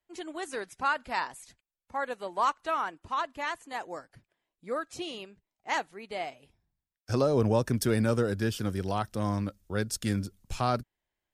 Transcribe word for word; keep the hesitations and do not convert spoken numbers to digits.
Washington Wizards podcast, part of the Locked On Podcast Network, your team every day. Hello and welcome to another edition of the Locked On Redskins podcast.